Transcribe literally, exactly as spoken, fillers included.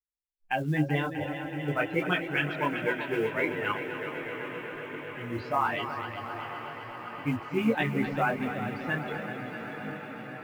As an example, if I take my transform ender tool right now and resize, you can see I'm resizing from the center.